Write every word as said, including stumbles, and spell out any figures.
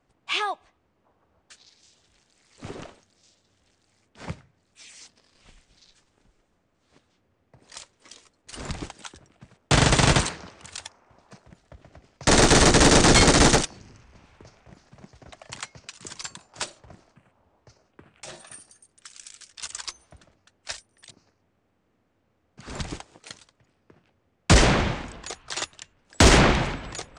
Help!